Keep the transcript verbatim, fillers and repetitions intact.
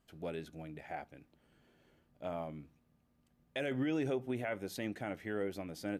what is going to happen. Um, and I really hope we have the same kind of heroes on the Senate